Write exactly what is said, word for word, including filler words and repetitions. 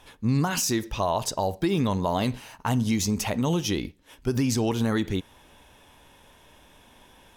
Massive part of being online and using technology. But these ordinary people